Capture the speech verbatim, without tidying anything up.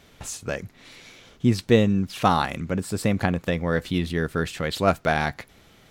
thing. He's been fine, but it's the same kind of thing where if he's your first choice left back,